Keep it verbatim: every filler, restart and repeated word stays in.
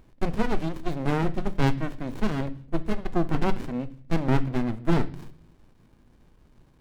Intelligence is married to the factors concerned with technical production and marketing of goods.